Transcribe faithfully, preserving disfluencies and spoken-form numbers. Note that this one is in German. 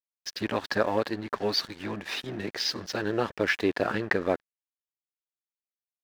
ist jedoch der Ort in die Großregion Phoenix und seine Nachbarstädte eingewachsen.